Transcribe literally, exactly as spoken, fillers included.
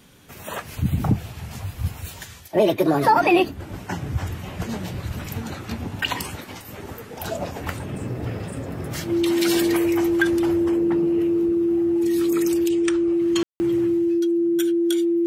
Milik, good morning. Oo, Milik.